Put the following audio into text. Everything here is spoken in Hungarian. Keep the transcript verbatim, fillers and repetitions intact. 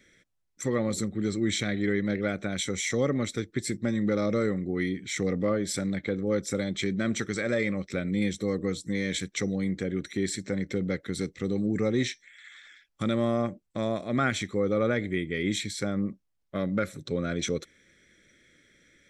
fogalmazunk úgy, az újságírói meglátásos sor. Most egy picit menjünk bele a rajongói sorba, hiszen neked volt szerencséd nem csak az elején ott lenni és dolgozni, és egy csomó interjút készíteni, többek között Prodom úrral is, hanem a, a, a másik oldal, a legvége is, hiszen a befutónál is ott